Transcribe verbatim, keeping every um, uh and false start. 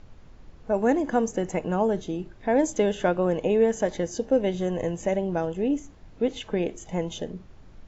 But when it comes to technology, parents still struggle in areas such as supervision and setting boundaries, which creates tension.